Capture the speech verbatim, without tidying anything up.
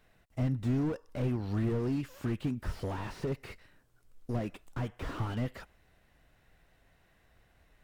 and do a really freaking classic, like, iconic